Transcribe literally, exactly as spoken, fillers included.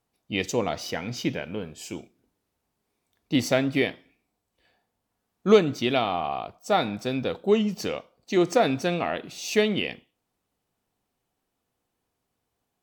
也做了详细的论述。第三卷论及了战争的规则，就战争而宣言。